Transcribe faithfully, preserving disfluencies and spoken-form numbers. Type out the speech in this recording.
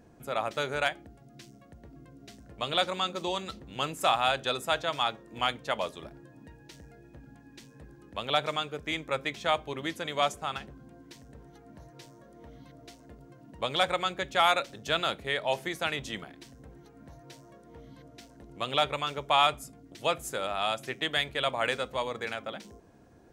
राहतं घर आहे। बंगला क्रमांक दोन मनसा हा जलसाच्या माग मागच्या बाजूला आहे। बंगला क्रमांक तीन प्रतीक्षा पूर्वीचं निवासस्थान आहे। बंगला क्रमांक चार जनक हे ऑफिस आणि जिम आहे। बंगला क्रमांक पाच वत्स हा सिटी बँकेला भाडे तत्वावर देण्यात आलाय।